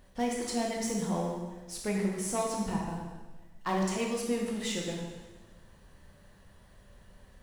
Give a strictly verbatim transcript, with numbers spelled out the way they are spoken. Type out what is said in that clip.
Place the turnips in whole, sprinkle with salt and pepper, add a tablespoonful of sugar.